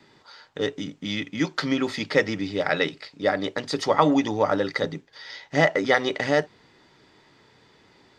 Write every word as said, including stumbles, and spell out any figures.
آآ ي ي يكمل في كذبه عليك، يعني أنت تعوّده على الكذب. ه يعني هذا